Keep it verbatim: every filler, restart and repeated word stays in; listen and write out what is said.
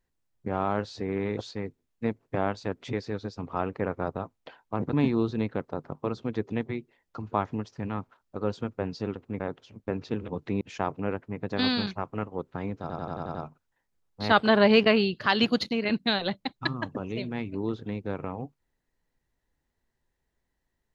प्यार से उसे इतने प्यार से अच्छे से उसे संभाल के रखा था। और तो मैं यूज़ नहीं करता था, पर उसमें जितने भी कंपार्टमेंट्स थे ना, अगर उसमें पेंसिल रखने का है तो उसमें पेंसिल होती है, शार्पनर रखने का जगह उसमें हम्म। शार्पनर होता ही था। मैं शार्पनर रहेगा ही, खाली कुछ नहीं रहने वाला है। हाँ, भले ही सेम। मैं यूज़ नहीं कर रहा हूँ।